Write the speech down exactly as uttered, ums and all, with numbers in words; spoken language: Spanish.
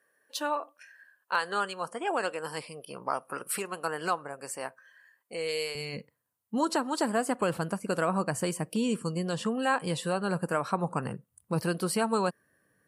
hecho, anónimo, estaría bueno que nos dejen, que firmen con el nombre, aunque sea. Eh, muchas, muchas gracias por el fantástico trabajo que hacéis aquí, difundiendo Joomla y ayudando a los que trabajamos con él. Vuestro entusiasmo y vuestra